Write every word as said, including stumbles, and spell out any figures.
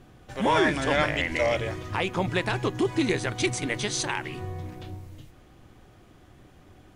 Però molto bene. Vittoria. Hai completato tutti gli esercizi necessari.